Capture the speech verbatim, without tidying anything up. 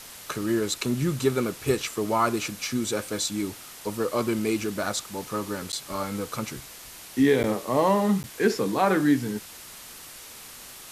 careers, can you give them a pitch for why they should choose F S U over other major basketball programs uh, in the country? Yeah, um, it's a lot of reasons.